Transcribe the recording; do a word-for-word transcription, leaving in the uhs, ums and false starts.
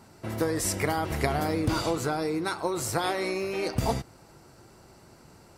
To je zkrátka raj, naozaj, naozaj.